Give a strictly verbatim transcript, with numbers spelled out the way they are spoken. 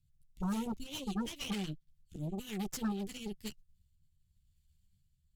இந்த வீடு ரொம்ப அழைச்ச மாதிரி இருக்கு.